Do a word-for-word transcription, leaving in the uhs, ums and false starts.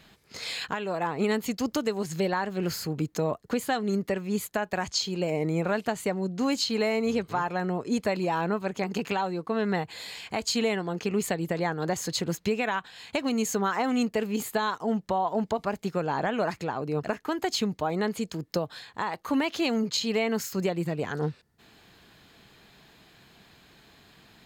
Allora, innanzitutto devo svelarvelo subito. Questa è un'intervista tra cileni. In realtà siamo due cileni che parlano italiano, perché anche Claudio, come me, è cileno, ma anche lui sa l'italiano, adesso ce lo spiegherà. E quindi insomma è un'intervista un po', un po' particolare. Allora Claudio, raccontaci un po' innanzitutto eh, com'è che un cileno studia l'italiano?